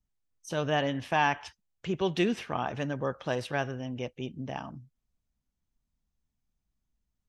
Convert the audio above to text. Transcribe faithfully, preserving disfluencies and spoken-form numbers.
so that in fact, people do thrive in the workplace rather than get beaten down.